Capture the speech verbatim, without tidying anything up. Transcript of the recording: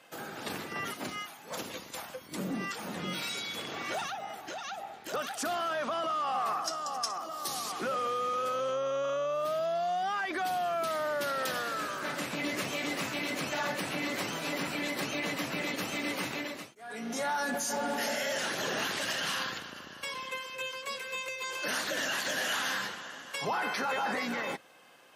Kachai Vala! Indians! What लगा देंगे?